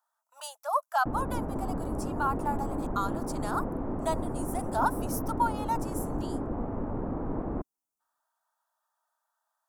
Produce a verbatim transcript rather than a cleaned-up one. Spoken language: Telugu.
మీతో కప్బోర్డ్ ఎంపికల గురించి మాట్లాడాలనే ఆలోచన నన్ను నిజంగా విస్తుపోయేలా చేసింది.